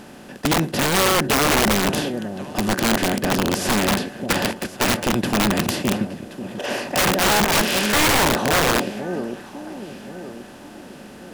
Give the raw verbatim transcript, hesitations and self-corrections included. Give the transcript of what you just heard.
The entire dollar amount of the contract as it was signed back, back in twenty nineteen. And I'm sure